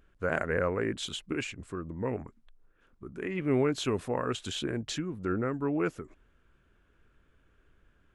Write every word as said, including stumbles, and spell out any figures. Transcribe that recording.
That allayed suspicion for the moment, but they even went so far as to send two of their number with him.